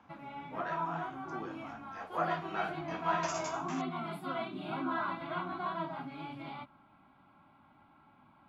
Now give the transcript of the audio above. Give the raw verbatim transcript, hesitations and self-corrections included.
What am I doing, man? What am I doing?